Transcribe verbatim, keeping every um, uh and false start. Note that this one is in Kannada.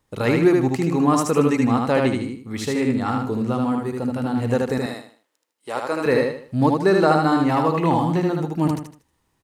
ರೈಲ್ವೆ ಬುಕಿಂಗ್ ಗುಮಾಸ್ತರೊಂದಿಗೆ ಮಾತಾಡಿ ವಿಷಯ ಗೊಂದಲ ಮಾಡ್ಬೇಕಂತ ನಾನು ಹೆದರ್ತೇನೆ. ಯಾಕಂದ್ರೆ ಮೊದ್ಲೆಲ್ಲ ನಾನ್ ಯಾವಾಗ್ಲೂ ಆನ್ಲೈನಲ್ಲಿ ಬುಕ್ ಮಾಡ್ತೀನಿ.